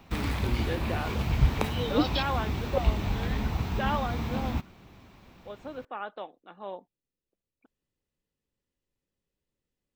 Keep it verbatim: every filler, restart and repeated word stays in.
先加了，然后加完之后，加完之后，我车子发动，然后